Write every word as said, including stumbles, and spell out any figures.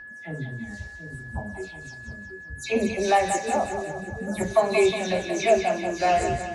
change in life itself. Your foundation that you built on your value.